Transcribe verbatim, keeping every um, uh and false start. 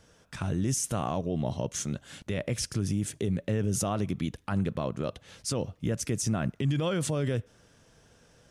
Kalista-Aroma-Hopfen, der exklusiv im Elbe-Saale-Gebiet angebaut wird. So, jetzt geht's hinein in die neue Folge.